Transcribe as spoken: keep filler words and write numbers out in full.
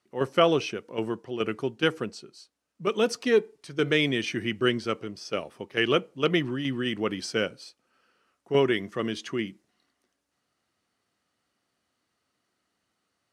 or fellowship over political differences. But let's get to the main issue he brings up himself, okay? Let, let me reread what he says, quoting from his tweet.